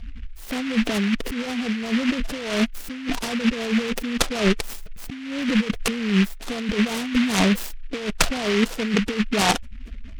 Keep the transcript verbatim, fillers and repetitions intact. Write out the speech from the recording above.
Some of them Tia had never before seen out of their working clothes, smeared with grease from the round house or clay from the big rock.